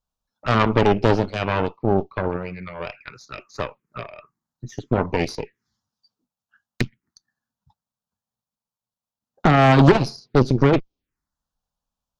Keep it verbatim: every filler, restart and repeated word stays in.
um, but it doesn't have all the cool coloring and all that kind of stuff. So uh, it's just more basic. Uh, yes, it's a great